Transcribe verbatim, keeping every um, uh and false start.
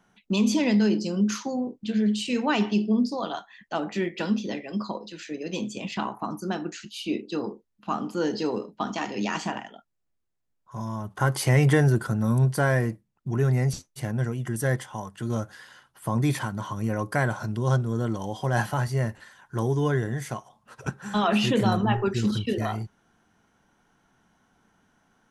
年轻人都已经出就是去外地工作了，导致整体的人口就是有点减少，房子卖不出去，就房子就房价就压下来了。哦，他前一阵子可能在五六年前的时候一直在炒这个房地产的行业，然后盖了很多很多的楼，后来发现楼多人少，啊，所以是的，卖不出可能就很去了。便宜。